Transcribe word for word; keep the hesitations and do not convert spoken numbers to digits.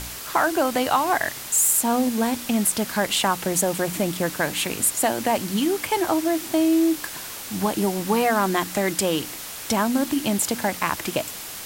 cargo they are. So let Instacart shoppers overthink your groceries so that you can overthink what you'll wear on that third date. Download the Instacart app to get